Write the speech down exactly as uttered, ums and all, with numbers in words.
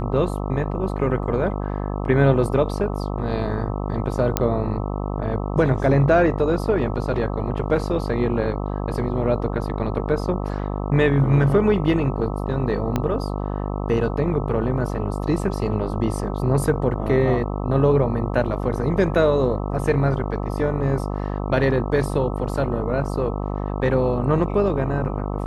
dos métodos, creo recordar. Primero los drop sets, eh, empezar con, eh, bueno, calentar y todo eso, y empezar ya con mucho peso, seguirle ese mismo rato casi con otro peso. Me, me fue muy bien en cuestión de hombros, pero tengo problemas en los tríceps y en los bíceps. No sé por qué Ajá. no logro aumentar la fuerza. He intentado hacer más repeticiones, variar el peso, forzarlo al brazo, pero no, no puedo ganar